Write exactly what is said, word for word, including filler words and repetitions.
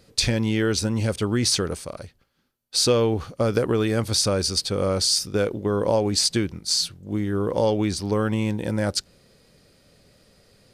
ten years, then you have to recertify. So uh, that really emphasizes to us that we're always students. We're always learning, and that's